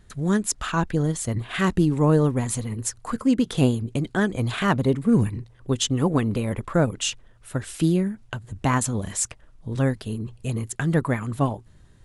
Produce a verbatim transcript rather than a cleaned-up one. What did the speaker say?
once populous and happy royal residence quickly became an uninhabited ruin, which no one dared approach, for fear of the basilisk lurking in its underground vault.